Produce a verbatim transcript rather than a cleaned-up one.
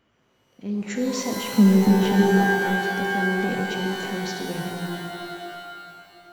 And through such conversation and knowledge, the family actually comes together.